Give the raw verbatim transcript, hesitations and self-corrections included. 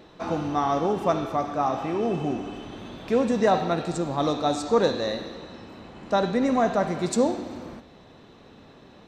মারুফান ফাকাফিউহু, কেউ যদি আপনার কিছু ভালো কাজ করে দেয় তার বিনিময়ে তাকে কিছু